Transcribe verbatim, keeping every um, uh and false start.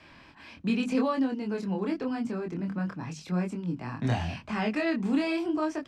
미리 재워놓는 거 좀 오랫동안 재워두면 그만큼 맛이 좋아집니다. 네. 닭을 물에 헹궈서